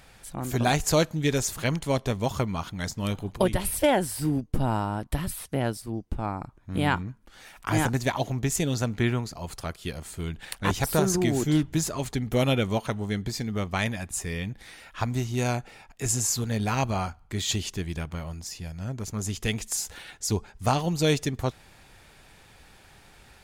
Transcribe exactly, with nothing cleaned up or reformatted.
Vielleicht sollten wir das Fremdwort der Woche machen als neue Rubrik. Oh, das wäre super. Das wäre super. Mhm. Ja. Also ja. damit wir auch ein bisschen unseren Bildungsauftrag hier erfüllen. Weil ich habe das Gefühl, bis auf den Burner der Woche, wo wir ein bisschen über Wein erzählen, haben wir hier, ist es so eine Labergeschichte wieder bei uns hier, ne? Dass man sich denkt, so, warum soll ich den Podcast